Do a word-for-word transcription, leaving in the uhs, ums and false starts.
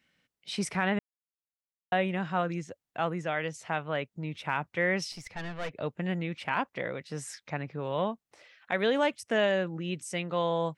She's kind of uh, you know how these all these artists have, like, new chapters? She's kind of, like, opened a new chapter, which is kinda cool. I really liked the lead single